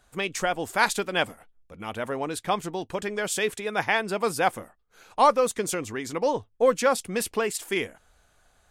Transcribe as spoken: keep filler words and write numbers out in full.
made travel faster than ever, but not everyone is comfortable putting their safety in the hands of a Zephyr. Are those concerns reasonable, or just misplaced fear?